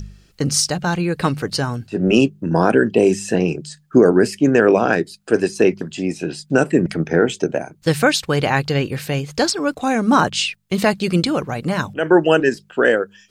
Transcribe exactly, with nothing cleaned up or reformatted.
and step out of your comfort zone. To meet modern-day saints who are risking their lives for the sake of Jesus, nothing compares to that. The first way to activate your faith doesn't require much. In fact, you can do it right now. Number one is prayer.